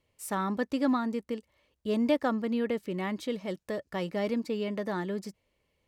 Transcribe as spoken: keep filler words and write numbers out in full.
സാമ്പത്തിക മാന്ദ്യത്തിൽ എൻറെ കമ്പനിയുടെ ഫിനാൻഷ്യൽ ഹെൽത്ത് കൈകാര്യം ചെയ്യേണ്ടത് ആലോചി